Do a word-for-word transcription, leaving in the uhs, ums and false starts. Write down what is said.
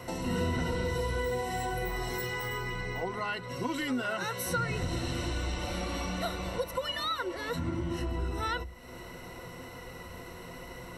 All right, who's in there? I'm sorry. What's going on? Uh, I'm